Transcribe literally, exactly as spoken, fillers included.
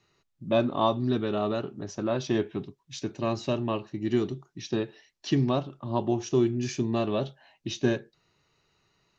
Ben abimle beraber mesela şey yapıyorduk. İşte transfer marka giriyorduk. İşte kim var? Aha boşta oyuncu şunlar var. İşte